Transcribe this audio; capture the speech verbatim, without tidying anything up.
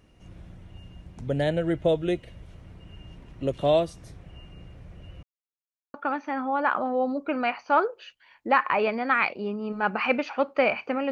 Banana Republic, Lacoste. مثلا هو لا هو ممكن ما يحصلش، لا يعني انا يعني ما بحبش احط احتمال